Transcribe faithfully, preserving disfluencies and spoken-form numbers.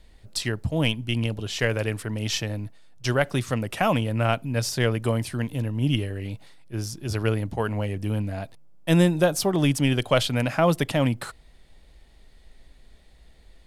to your point, being able to share that information directly from the county and not necessarily going through an intermediary is, is a really important way of doing that. And then that sort of leads me to the question, then how is the county